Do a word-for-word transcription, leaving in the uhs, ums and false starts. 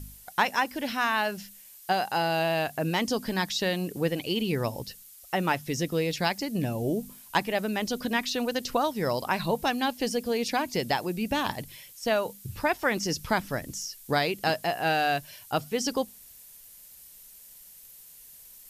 I, I could have a, a, a mental connection with an eighty-year-old. Am I physically attracted? No. I could have a mental connection with a twelve-year-old. I hope I'm not physically attracted. That would be bad. So preference is preference, right? A, a, a physical